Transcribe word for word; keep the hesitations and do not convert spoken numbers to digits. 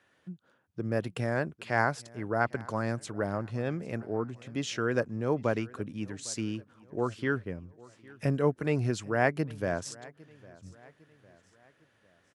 The mendicant cast a rapid glance around him in order to be sure that nobody could either see or hear him, and opening his ragged vest,